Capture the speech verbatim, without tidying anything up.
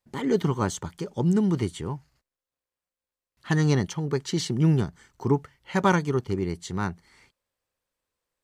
빨려 들어갈 수밖에 없는 무대죠. 한영애는 천구백칠십육 년 그룹 해바라기로 데뷔를 했지만